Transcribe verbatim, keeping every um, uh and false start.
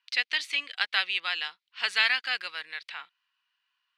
چتر سنگھ اتاوی والا ہزارہ کا گورنر تھا۔